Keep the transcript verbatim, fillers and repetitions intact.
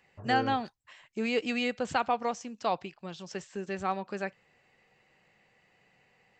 Não, Eh, não, eu ia eu ia passar para o próximo tópico, mas não sei se tens alguma coisa aqui.